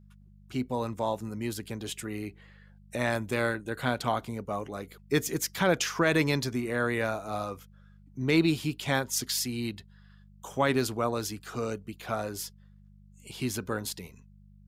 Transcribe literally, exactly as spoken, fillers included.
people involved in the music industry, and they're they're kind of talking about like it's it's kind of treading into the area of maybe he can't succeed quite as well as he could because he's a Bernstein.